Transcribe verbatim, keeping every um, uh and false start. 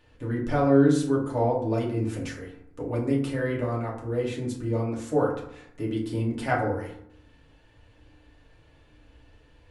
The repellers were called light infantry, but when they carried on operations beyond the fort, they became cavalry.